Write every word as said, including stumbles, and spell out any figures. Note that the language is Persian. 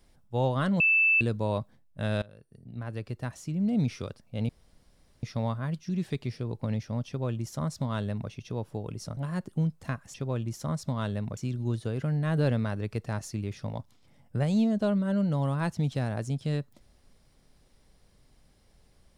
واقعا مشکل با مدرک تحصیلیم نمیشد. یعنی شما هر جوری فکرشو بکنی، شما چه با لیسانس معلم باشی چه با فوق لیسانس، قطع اون تحصیل چه با لیسانس معلم باشی تاثیرگذاری رو نداره مدرک تحصیلی شما. و این مقدار منو ناراحت میکرد از اینکه